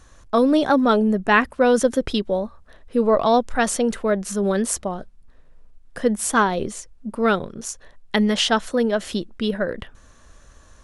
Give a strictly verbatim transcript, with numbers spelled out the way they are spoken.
only among the back rows of the people, who were all pressing towards the one spot, could sighs, groans, and the shuffling of feet be heard.